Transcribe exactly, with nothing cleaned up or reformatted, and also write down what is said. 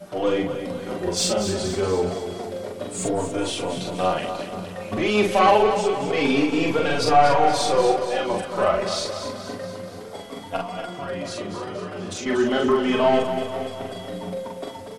played a couple of Sundays ago for this one tonight. Be ye followers of me, even as I also am of Christ. Now I praise you, brethren, as you remember me in all